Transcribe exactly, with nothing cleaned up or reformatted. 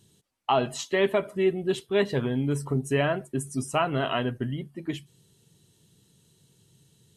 Als stellvertretende Sprecherin des Konzerns ist Susanne eine beliebte Gesprächspartnerin.